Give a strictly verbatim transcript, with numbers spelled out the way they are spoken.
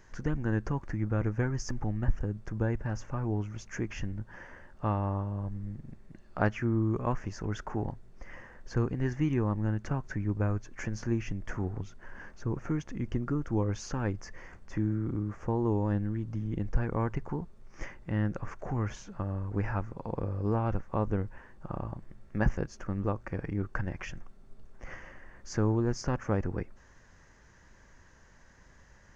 Today I'm going to talk to you about a very simple method to bypass firewall's restriction um, at your office or school. So in this video I'm going to talk to you about translation tools. So first you can go to our site to follow and read the entire article, and of course uh, we have a lot of other uh, methods to unblock uh, your connection. So let's start right away.